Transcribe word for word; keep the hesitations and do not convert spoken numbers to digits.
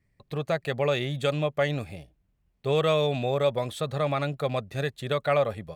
ଶତୃତା କେବଳ ଏଇ ଜନ୍ମ ପାଇଁ ନୁହେଁ, ତୋର ଓ ମୋର ବଂଶଧରମାନଙ୍କ ମଧ୍ୟରେ ଚିରକାଳ ରହିବ ।